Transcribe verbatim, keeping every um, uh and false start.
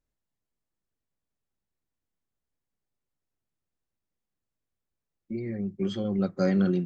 Y incluso la cadena alimenticia.